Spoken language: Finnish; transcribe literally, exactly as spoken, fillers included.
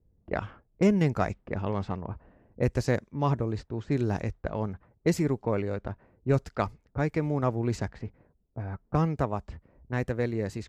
Ja ennen kaikkea haluan sanoa, että se mahdollistuu sillä, että on esirukoilijoita, jotka kaiken muun avun lisäksi kantavat näitä veljejä, siis